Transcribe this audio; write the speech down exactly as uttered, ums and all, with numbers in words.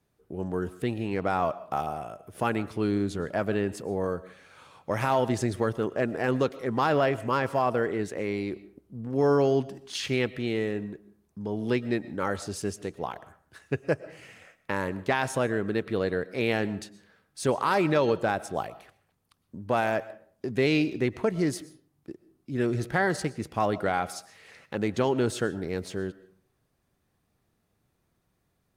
when we're thinking about uh, finding clues or evidence or or how all these things work. And, and look, in my life, my father is a world champion, malignant, narcissistic liar and gaslighter and manipulator. And so I know what that's like. But they they put his, you know, his parents take these polygraphs and they don't know certain answers.